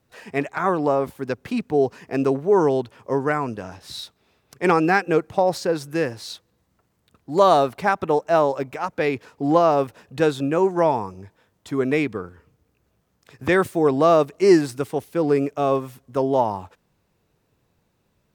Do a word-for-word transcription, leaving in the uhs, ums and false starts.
and our love for the people and the world around us. And on that note, Paul says this: love, capital L, agape love, does no wrong to a neighbor. Therefore, love is the fulfilling of the law.